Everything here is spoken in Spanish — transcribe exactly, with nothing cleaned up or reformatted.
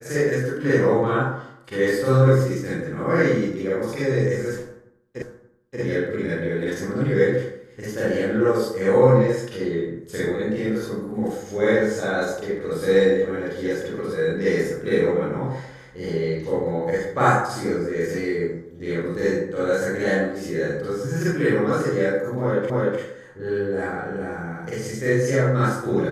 ese, este pleroma que es todo resistente, ¿no? Y digamos que ese sería el primer nivel. El segundo nivel estarían los eones, que según entiendo son como fuerzas que proceden, como energías que proceden de ese pleroma, ¿no? Eh, como espacios de ese, digamos, de toda esa gran unicidad. Entonces ese pleroma sería como, el, como el, la, la existencia más pura.